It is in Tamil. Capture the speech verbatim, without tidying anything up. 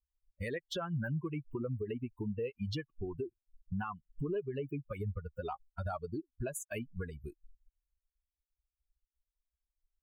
எலக்ட்ரான் நன்கொடை புலம் விளைவைக் கொண்ட இஜட் போது நாம் புல விளைவை பயன்படுத்தலாம், அதாவது பிளஸ் ஐ விளைவு.